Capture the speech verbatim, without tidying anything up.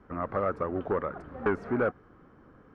ngaphakathi akukho right. Sifila